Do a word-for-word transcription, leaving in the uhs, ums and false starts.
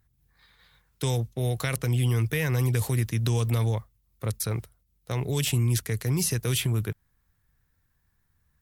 то по картам UnionPay она не доходит и до одного процента. Там очень низкая комиссия, это очень выгодно.